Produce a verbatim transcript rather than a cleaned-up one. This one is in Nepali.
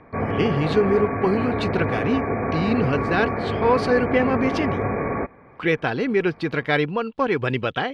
मैले हिजो मेरो पहिलो चित्रकारी तीन हजार छ सय रुपियाँमा बेचे नि। क्रेताले मेरो चित्रकारी मन पर्यो भनी बताए।